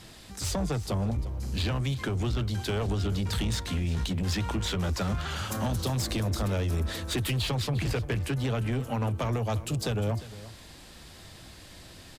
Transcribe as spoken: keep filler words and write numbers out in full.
Sans attendre, j'ai envie que vos auditeurs, vos auditrices qui, qui nous écoutent ce matin entendent ce qui est en train d'arriver. C'est une chanson qui s'appelle Te dire adieu, on en parlera tout à l'heure.